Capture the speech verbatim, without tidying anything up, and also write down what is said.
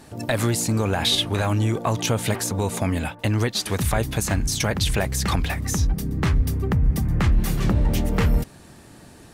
Every single lash with our new ultra flexible formula, enriched with five percent Stretch Flex Complex.